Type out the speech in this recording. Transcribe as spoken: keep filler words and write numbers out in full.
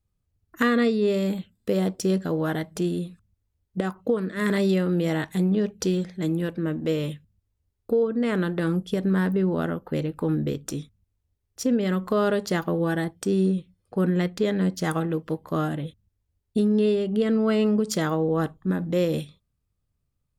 An aye pe atye ka wot atir dok kun an aye myero anyuti lanyut maber kur neno dong kit ma abiwoto kwede i kom bedi ci mito koro cako wot atir kun latyene ocako lupo kore ingeye gin weng gucako wot maber.